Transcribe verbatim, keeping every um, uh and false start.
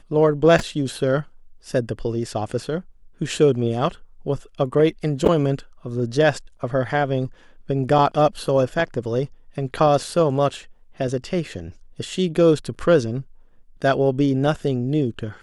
"Lord bless you, sir," said the police officer, who showed me out, with a great enjoyment of the jest of her having been got up so effectively and caused so much hesitation. "If she goes to prison, that will be nothing new to